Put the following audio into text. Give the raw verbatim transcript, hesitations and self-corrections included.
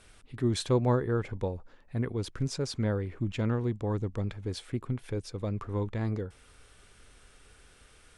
He grew still more irritable, and it was Princess Mary who generally bore the brunt of his frequent fits of unprovoked anger.